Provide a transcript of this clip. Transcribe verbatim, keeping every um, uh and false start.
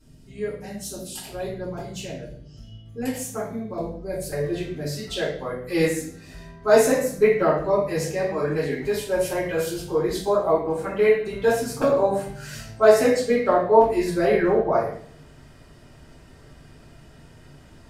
here and subscribe to my channel. Let's talking about website which is message checkpoint is bicyclesbit dot com scam or legit. This website test score is four out of one hundred. The test score of bicyclesbit dot com is very low. Why?